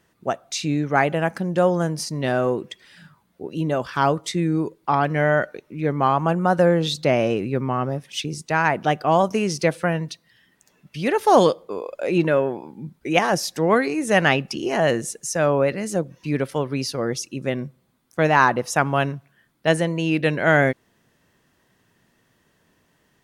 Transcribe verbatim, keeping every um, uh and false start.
what to write in a condolence note, you know, how to honor your mom on Mother's Day, your mom if she's died, like all these different beautiful, you know, yeah, stories and ideas. So it is a beautiful resource even for that if someone doesn't need an urn.